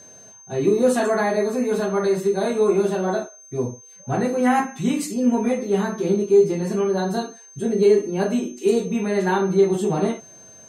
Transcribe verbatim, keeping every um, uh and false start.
यो यो साइडबाट आइरहेको छ, यो साइडबाट यसरी गयो, यो यो साइडबाट यो भनेको यहाँ फिक्स इन मोमेन्ट यहाँ केही न केही जेनेरेसन हुन जान्छ। जुन यदि ए बी मैले नाम दिएको छु भने